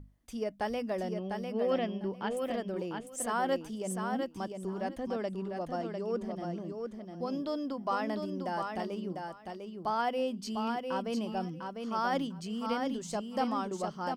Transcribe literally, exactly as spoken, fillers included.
ತಲೆಗಳನ್ನು ಮೂರೊಂದು ಅಸ್ತ್ರದೊಳೆ ಸಾರಥಿಯನ್ನು ಮತ್ತು ರಥದೊಳಗಿರುವ ಯೋಧನನ್ನು ಒಂದೊಂದು ಬಾಣದಿಂದ ತಲೆಯು ತಲೆಯು ಪಾರೆ ಜೀರ್ ಅವೆನೆಗಂ ಹಾರಿ ಜೀರೆಂದು ಶಬ್ದ ಮಾಡುವ ಹಾಗೆ